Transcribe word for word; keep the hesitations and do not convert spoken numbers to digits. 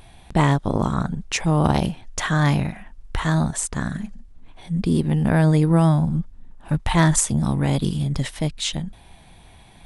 Babylon, Troy, Tyre, Palestine, and even early Rome are passing already into fiction.